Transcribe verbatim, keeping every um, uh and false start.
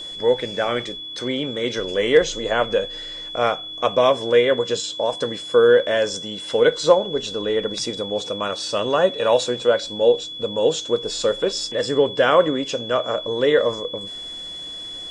broken down into three major layers. We have the uh, above layer, which is often referred as the photic zone, which is the layer that receives the most amount of sunlight. It also interacts most the most with the surface. And as you go down, you reach a, a layer of, of